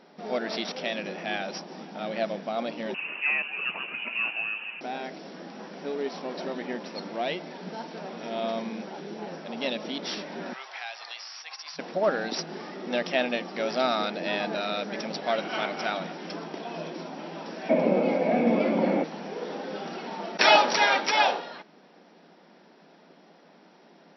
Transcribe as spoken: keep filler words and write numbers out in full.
Quarters each candidate has. Uh, we have Obama here in the back. Hillary's folks are over here to the right. Um, and again, if each group has at least sixty supporters, then their candidate goes on and uh, becomes part of the final tally.